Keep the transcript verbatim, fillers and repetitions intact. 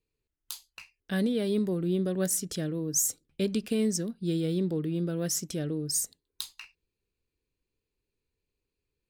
Ani yayimba oluyimba lwa City Rose? Eddie Kenzo ye yayimba oluyimba lwa City Rose.